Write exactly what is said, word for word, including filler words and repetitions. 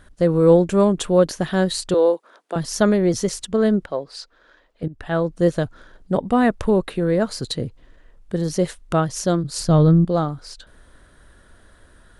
They were all drawn towards the house door by some irresistible impulse, impelled thither not by a poor curiosity, but as if by some solemn blast.